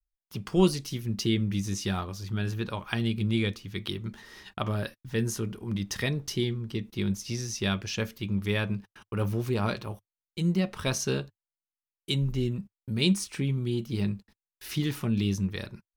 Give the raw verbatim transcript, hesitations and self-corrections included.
die positiven Themen dieses Jahres. Ich meine, es wird auch einige negative geben, aber wenn es so um die Trendthemen geht, die uns dieses Jahr beschäftigen werden oder wo wir halt auch in der Presse, in den Mainstream-Medien viel von lesen werden.